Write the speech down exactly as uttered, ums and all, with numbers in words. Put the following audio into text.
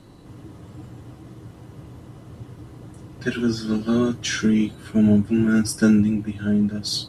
There was a loud shriek from a woman standing behind us.